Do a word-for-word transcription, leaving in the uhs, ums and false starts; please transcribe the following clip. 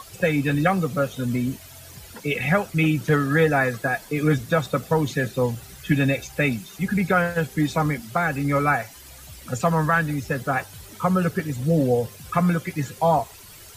stage and the younger version of me, it helped me to realize that it was just a process of to the next stage. You could be going through something bad in your life and someone randomly says like, come and look at this wall, or come and look at this art.